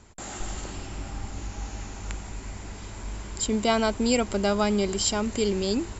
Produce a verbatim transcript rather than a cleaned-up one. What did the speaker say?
чемпионат мира по даванию лещам пельмень